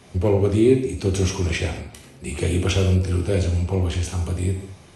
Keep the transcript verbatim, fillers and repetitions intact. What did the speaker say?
Un poble petit i tots els coneixem. I que hagi passat un tiroteig amb un poble així tan petit